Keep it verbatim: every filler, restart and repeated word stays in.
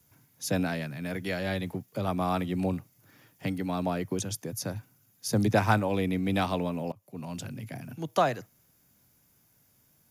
sen äijän energia jäi niinku elämään ainakin mun henkimaailmaa ikuisesti, että se, se mitä hän oli, niin minä haluan olla, kun on sen ikäinen. Mut taidot.